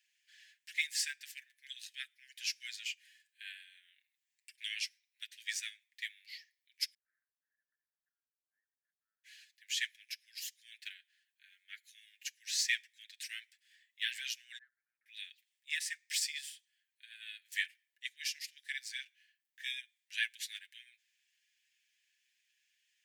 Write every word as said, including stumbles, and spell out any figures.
porque é interessante a forma como ele rebate muitas coisas, uh, porque nós, na televisão, temos um discurso, temos sempre um discurso contra uh, Macron, um discurso sempre contra Trump, e às vezes não olhamos para o lado. E é sempre preciso uh, ver. E com isto não estou a querer dizer que Jair Bolsonaro é bom.